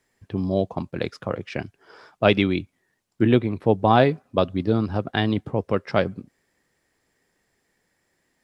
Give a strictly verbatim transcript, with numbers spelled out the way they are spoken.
to more complex correction. By the way, we're looking for buy, but we don't have any proper trade